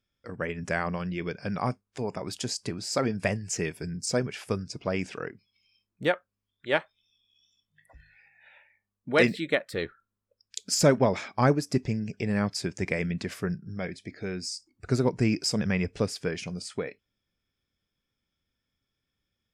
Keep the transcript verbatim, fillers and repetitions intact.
are raining down on you, and, and I thought that was just, it was so inventive and so much fun to play through. Yep. Yeah. Where in, did you get to? So, well, I was dipping in and out of the game in different modes because because I got the Sonic Mania Plus version on the Switch.